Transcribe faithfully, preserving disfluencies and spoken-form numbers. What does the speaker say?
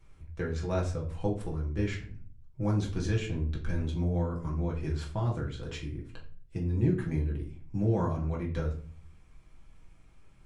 There's less of hopeful ambition. One's position depends more on what his fathers achieved. In the new community, more on what he does.